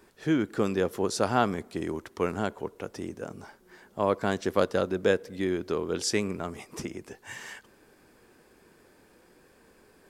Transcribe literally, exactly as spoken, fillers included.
Hur kunde jag få så här mycket gjort på den här korta tiden? Ja, kanske för att jag hade bett Gud att välsigna min tid.